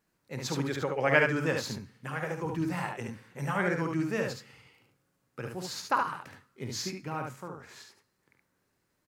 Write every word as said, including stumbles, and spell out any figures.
And so we just go, well, I got to do this, and now I got to go do that, and, and now I got to go do this. But if we'll stop and seek God first,